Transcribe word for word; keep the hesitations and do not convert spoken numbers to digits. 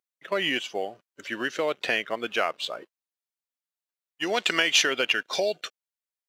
Quite useful if you refill a tank on the job site. You want to make sure that your cold